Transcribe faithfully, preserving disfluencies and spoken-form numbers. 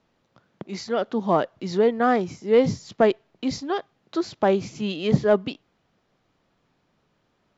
It's not too hot. It's very nice. Very spi- it's not too spicy. It's a bit